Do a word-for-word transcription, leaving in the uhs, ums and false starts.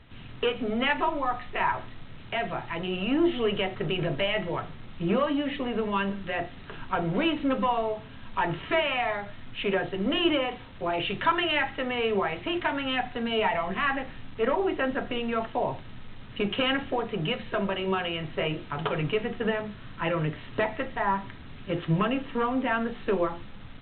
It never works out, ever, and you usually get to be the bad one. You're usually the one that's unreasonable, unfair, she doesn't need it, why is she coming after me, why is he coming after me, I don't have it. It always ends up being your fault. If you can't afford to give somebody money and say, I'm going to give it to them, I don't expect it back, it's money thrown down the sewer,